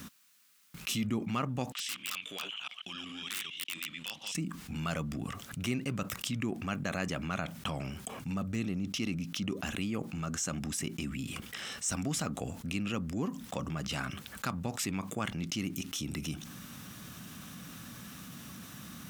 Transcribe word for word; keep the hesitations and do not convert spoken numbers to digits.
Kido mar boksi miakwala oluore e wi boksi marabuor. Gin e bath kido mar daraja maratong' ma bende nitiere gi kido ariyo mag sambuse e wiye. Sambusa go gin rabuor kod majan, ka boksi makwar nitiere e kindgi.